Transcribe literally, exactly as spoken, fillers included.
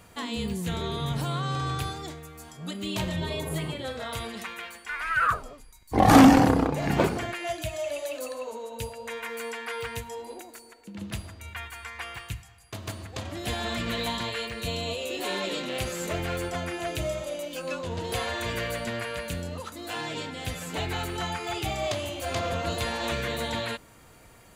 Lion song with the other lions singing along.